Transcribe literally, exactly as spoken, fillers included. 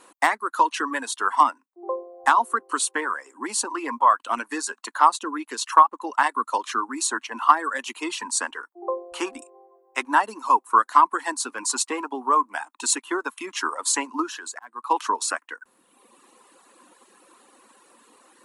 Agriculture Minister Hun Alfred Prospere recently embarked on a visit to Costa Rica's Tropical Agriculture Research and Higher Education Center, CATI, igniting hope for a comprehensive and sustainable roadmap to secure the future of Saint Lucia's agricultural sector.